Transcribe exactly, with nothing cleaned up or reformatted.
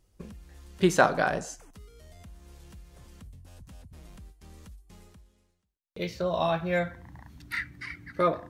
Peace out, guys. They still are here? Bro,